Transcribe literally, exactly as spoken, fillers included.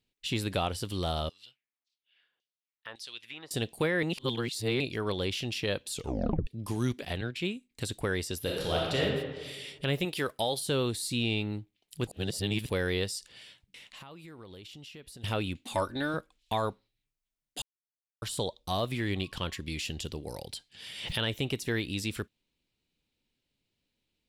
She's the goddess of love. And so with Venus in Aquarius, you'll say your relationships or group energy, because Aquarius is the collective. And I think you're also seeing with Venus in Aquarius how your relationships and how you partner are parcel of your unique contribution to the world. And I think it's very easy for